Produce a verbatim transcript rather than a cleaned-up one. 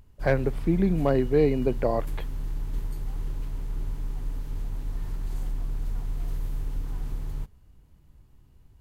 and feeling my way in the dark.